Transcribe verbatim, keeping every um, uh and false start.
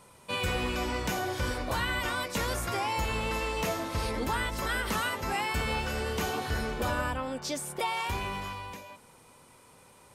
Just stay.